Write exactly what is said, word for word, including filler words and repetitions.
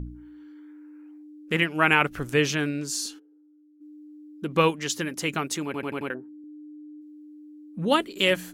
They didn't run out of provisions. The boat just didn't take on too much water. What if